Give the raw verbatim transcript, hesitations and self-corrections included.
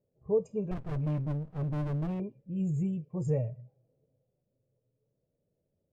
fourteen record label under the name Easy Posse.